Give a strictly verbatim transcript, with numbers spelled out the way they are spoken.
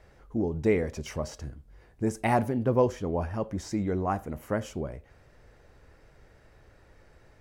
who will dare to trust him. This Advent devotional will help you see your life in a fresh way.